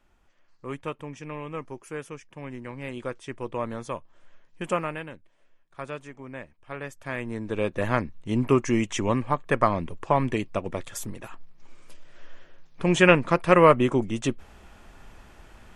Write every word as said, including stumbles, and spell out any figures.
로이터 통신은 오늘 복수의 소식통을 인용해 이같이 보도하면서 휴전안에는 가자 지구 내 팔레스타인인들에 대한 인도주의 지원 확대 방안도 포함되어 있다고 밝혔습니다. 통신은 카타르와 미국, 이집트,